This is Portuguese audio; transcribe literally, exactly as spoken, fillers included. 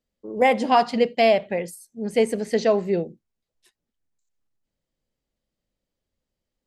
Red Hot Chili Peppers. Não sei se você já ouviu.